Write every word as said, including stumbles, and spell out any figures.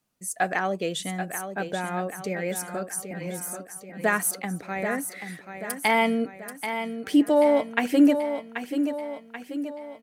of allegations, of allegations about of Darius Cook and his vast empire, vast empire. and and people, and I think, people, it, I think, it, I think. It,